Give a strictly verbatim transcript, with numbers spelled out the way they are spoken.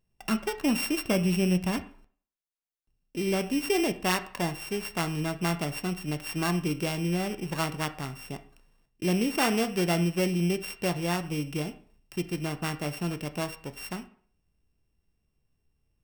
En quoi consiste la deuxième étape? La deuxième étape consiste en une augmentation du maximum des gains annuels ouvrant droit à pension. La mise en œuvre de la nouvelle limite supérieure des gains, qui est une augmentation de quatorze pour cent,